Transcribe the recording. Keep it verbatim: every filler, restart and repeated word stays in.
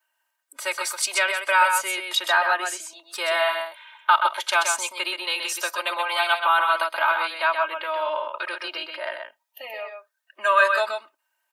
se jako střídali v práci, předávali si dítě a občas některý dny, když to jako nemohli nějak naplánovat, tak právě ji dávali do, do té daycare. No jako